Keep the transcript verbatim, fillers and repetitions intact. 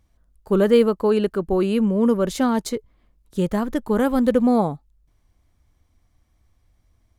குலதெய்வ கோயிலுக்கு போயி மூணு வருஷம் ஆச்சு. ஏதாவது குறை வந்துடுமோ?